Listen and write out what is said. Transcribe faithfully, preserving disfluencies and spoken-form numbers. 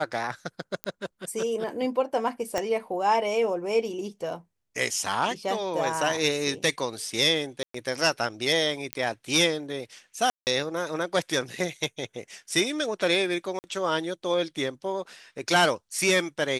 acá. Sí, no, no importa más que salir a jugar, ¿eh? Volver y listo. Y ya Exacto, esa, está, eh, sí. te consienten y te tratan bien y te atienden, ¿sabes? Es una, una cuestión de... Sí, me gustaría vivir con ocho años todo el tiempo. Eh, claro, siempre